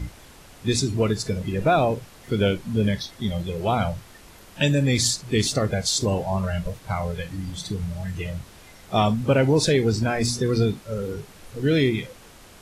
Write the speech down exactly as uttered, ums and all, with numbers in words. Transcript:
this is what it's going to be about for the, the next, you know, little while. And then they they start that slow on-ramp of power that you're used to in the morning game. Um, but I will say it was nice. There was a, a, a really